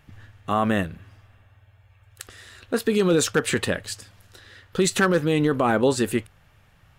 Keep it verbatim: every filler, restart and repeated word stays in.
Amen. Let's begin with a scripture text. Please turn with me in your Bibles, if you